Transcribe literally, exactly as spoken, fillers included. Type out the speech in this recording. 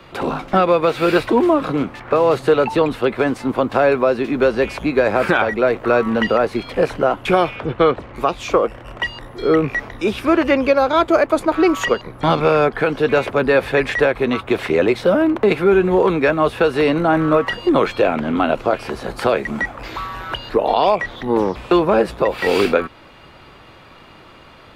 Aber was würdest du machen? Bei Oszillationsfrequenzen von teilweise über sechs Gigahertz ja. bei gleichbleibenden dreißig Tesla. Tja, was schon. Ähm, ich würde den Generator etwas nach links rücken. Aber könnte das bei der Feldstärke nicht gefährlich sein? Ich würde nur ungern aus Versehen einen Neutrino-Stern in meiner Praxis erzeugen. Ja. Hm. Du weißt doch, worüber...